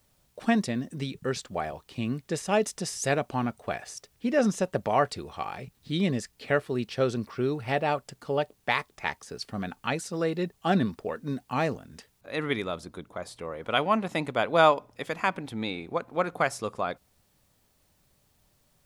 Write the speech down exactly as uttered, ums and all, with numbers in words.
Quentin, the erstwhile king, decides to set upon a quest. He doesn't set the bar too high. He and his carefully chosen crew head out to collect back taxes from an isolated, unimportant island. Everybody loves a good quest story, but I wanted to think about, well, if it happened to me, what what did quests look like?